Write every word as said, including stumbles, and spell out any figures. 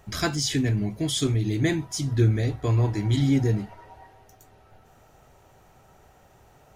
ont traditionnellement consommé les mêmes types de mets pendant des milliers d'années.